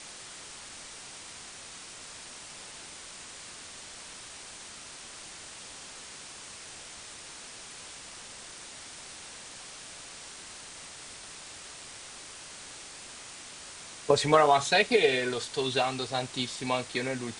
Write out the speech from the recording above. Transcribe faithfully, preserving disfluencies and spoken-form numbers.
Oh, Simona, ma sai che lo sto usando tantissimo anche io negli ultimi